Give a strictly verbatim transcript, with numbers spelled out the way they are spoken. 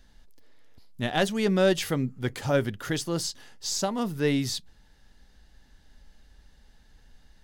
Now, as we emerge from the COVID chrysalis, some of these